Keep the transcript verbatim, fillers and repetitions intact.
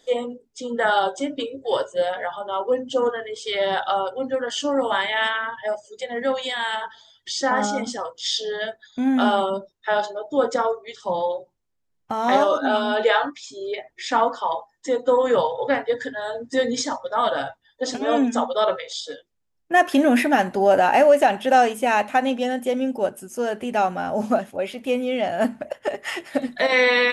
天津的煎饼果子，然后呢，温州的那些呃，温州的瘦肉丸呀，还有福建的肉燕啊，沙县啊，小吃，嗯，呃，还有什么剁椒鱼头，还有哦，呃凉皮、烧烤，这些都有。我感觉可能只有你想不到的，但是没有你找嗯，不到的美食。那品种是蛮多的。哎，我想知道一下，他那边的煎饼果子做的地道吗？我我是天津人。呃，